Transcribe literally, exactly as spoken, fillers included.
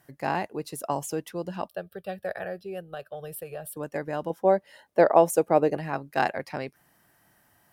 gut, which is also a tool to help them protect their energy and like only say yes to what they're available for, they're also probably going to have gut or tummy